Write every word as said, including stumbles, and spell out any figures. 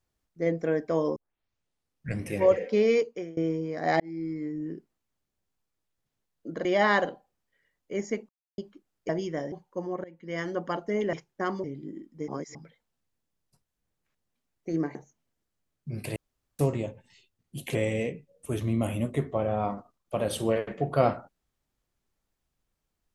dentro de todo. Entiendo. Porque eh, al rear ese cómic, la vida, como recreando parte de la que estamos de, de, de ese hombre. ¿Te imaginas? Increíble historia. Y que, pues me imagino que para, para su época